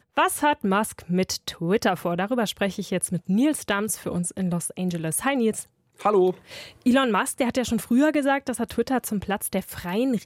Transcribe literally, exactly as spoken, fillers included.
Was hat Musk mit Twitter vor? Darüber spreche ich jetzt mit Nils Dams für uns in Los Angeles. Hi Nils. Hallo. Elon Musk, der hat ja schon früher gesagt, dass er Twitter zum Platz der freien